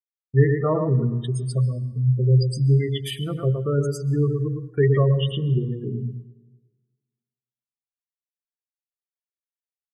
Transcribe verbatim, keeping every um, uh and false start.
Zevk almıyordum çocuk zamanında. O kadar stüdyo geçmişim yok. Hatta stüdyo bulup pek almıştım diye.